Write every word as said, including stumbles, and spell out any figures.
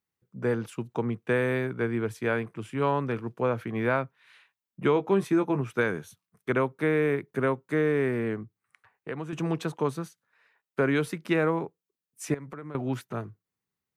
del subcomité de diversidad e inclusión, del grupo de afinidad. Yo coincido con ustedes. Creo que, creo que hemos hecho muchas cosas, pero yo sí quiero, siempre me gusta